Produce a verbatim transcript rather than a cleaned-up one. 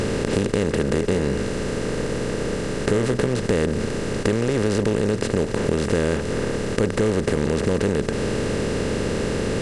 the inn in the inn. Govicum's bed, dimly visible in its nook, was there, but Govicum was not in it.